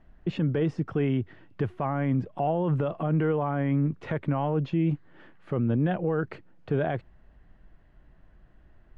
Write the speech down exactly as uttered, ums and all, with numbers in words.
Basically defines all of the underlying technology from the network to the